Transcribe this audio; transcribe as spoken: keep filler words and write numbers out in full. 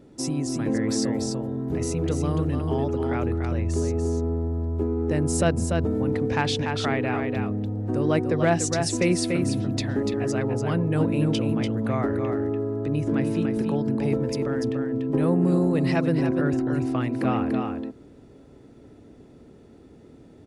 seized my very soul. I seemed alone in all the crowded place. Then sudden, sudden, one compassionate cried out, though like the rest his face from me turned, as I were one no angel might regard. Beneath my feet the golden pavements burned. No moo in heaven and earth will he find God.